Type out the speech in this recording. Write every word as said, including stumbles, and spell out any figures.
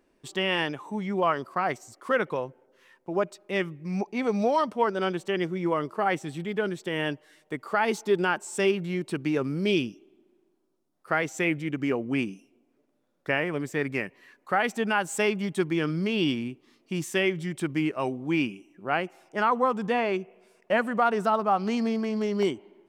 understand who you are in Christ is critical. But what's even more important than understanding who you are in Christ is you need to understand that Christ did not save you to be a me. Christ saved you to be a we. Okay, let me say it again. Christ did not save you to be a me. He saved you to be a we, right? In our world today, everybody's all about me, me, me, me, me.